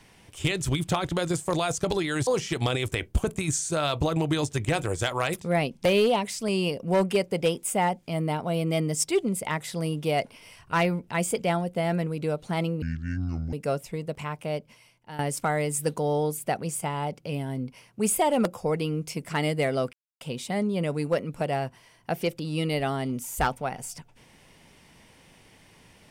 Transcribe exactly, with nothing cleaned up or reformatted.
Kids, we've talked about this for the last couple of years. Fellowship money if they put these uh, bloodmobiles together. Is that right? Right. They actually will get the date set in that way, and then the students actually get, I, I sit down with them and we do a planning meeting. We go through the packet uh, as far as the goals that we set, and we set them according to kind of their location. You know, we wouldn't put a, a fifty unit on Southwest.